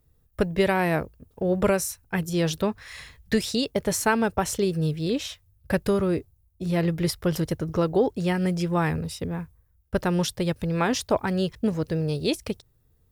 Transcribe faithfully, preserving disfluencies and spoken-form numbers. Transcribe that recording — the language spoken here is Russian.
подбирая образ, одежду. Духи — это самая последняя вещь, которую, я люблю использовать этот глагол, я надеваю на себя. Потому что я понимаю, что они, ну вот у меня есть какие-то